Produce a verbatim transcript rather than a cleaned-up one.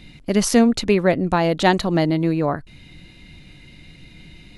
It is assumed to be written by a gentleman in New York.